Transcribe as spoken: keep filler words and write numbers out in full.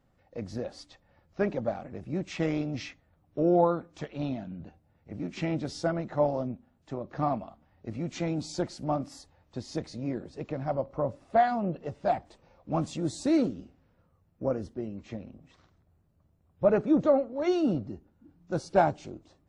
exist. Think about it. If you change or to and, if you change a semicolon to a comma, if you change six months to six years, it can have a profound effect once you see what is being changed. But if you don't read the statute,